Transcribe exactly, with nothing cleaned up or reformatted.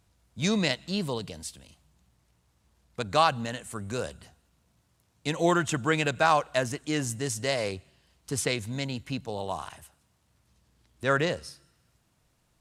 You meant evil against me, but God meant it for good, in order to bring it about as it is this day, to save many people alive. There it is.